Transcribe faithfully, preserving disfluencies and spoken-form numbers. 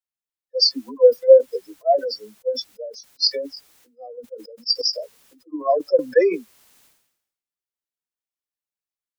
E a segunda oferta de vagas em quantidade suficiente na localidade necessária. O tribunal também